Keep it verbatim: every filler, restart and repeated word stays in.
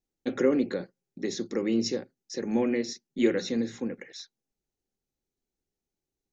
Una crónica de su provincia, sermones y oraciones fúnebres.